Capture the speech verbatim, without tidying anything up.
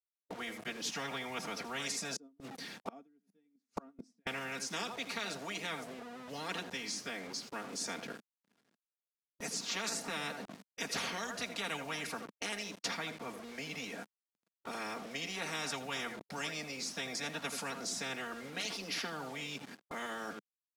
we've been struggling with, with racism, other things front and center. And it's not because we have wanted these things front and center. It's just that it's hard to get away from any type of media. Uh, media has a way of bringing these things into the front and center, making sure we are